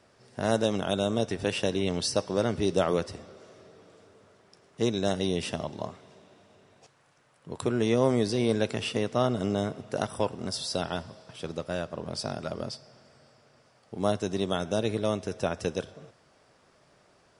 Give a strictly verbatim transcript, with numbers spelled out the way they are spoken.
هذا من علامات فشله مستقبلا في دعوته إلا أن يشاء الله. وكل يوم يزين لك الشيطان أن التأخر نصف ساعة عشر دقائق ربع ساعة لا بأس، وما تدري بعد ذلك لو أنت تعتذر